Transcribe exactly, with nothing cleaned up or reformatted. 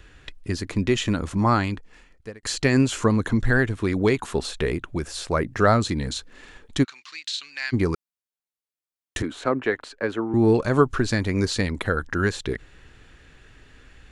is a condition of mind that extends from a comparatively wakeful state with slight drowsiness to complete somnambulism. To subjects, as a rule, ever presenting the same characteristic.